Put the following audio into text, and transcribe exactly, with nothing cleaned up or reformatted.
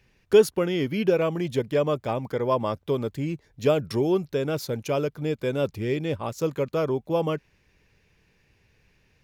ચોક્કસપણે એવી ડરામણી જગ્યામાં કામ કરવા માંગતો નથી, જ્યાં ડ્રોન તેના સંચાલકને તેના ધ્યેયને હાંસલ કરતા રોકવા માટે...